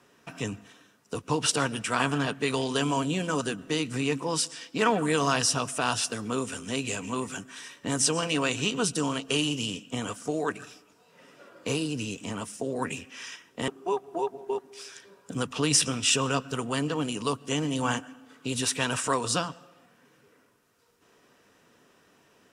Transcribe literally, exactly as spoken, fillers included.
and the Pope started driving that big old limo, and you know that big vehicles, you don't realize how fast they're moving. They get moving. And so anyway, he was doing eighty in a forty. eighty in a forty. And whoop, whoop, whoop. And the policeman showed up to the window, and he looked in, and he went, he just kind of froze up.